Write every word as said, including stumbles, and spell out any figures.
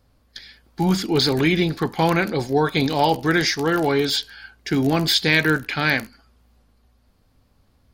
Booth was a leading proponent of working all British railways to one standard time.